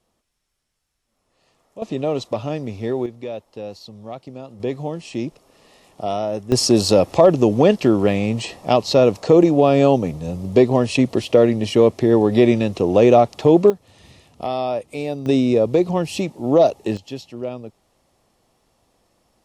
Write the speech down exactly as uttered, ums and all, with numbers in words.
Well, if you notice behind me here, we've got uh, some Rocky Mountain Bighorn sheep. Uh, this is uh, part of the winter range outside of Cody, Wyoming. And the Bighorn sheep are starting to show up here. We're getting into late October. Uh, and the uh, Bighorn sheep rut is just around the